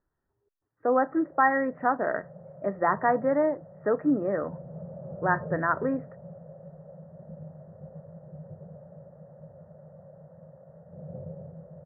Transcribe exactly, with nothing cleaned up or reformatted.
So let's inspire each other. If that guy did it, so can you. Last but not least,